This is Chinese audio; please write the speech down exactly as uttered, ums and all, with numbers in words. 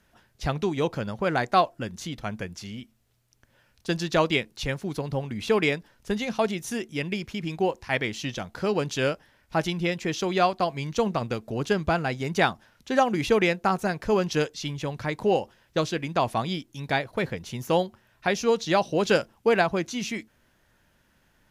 强度有可能会来到冷气团等级。政治焦点，前副总统吕秀莲曾经好几次严厉批评过台北市长柯文哲，他今天却受邀到民众党的国政班来演讲，这让吕秀莲大赞柯文哲心胸开阔，要是领导防疫应该会很轻松，还说只要活着，未来会继续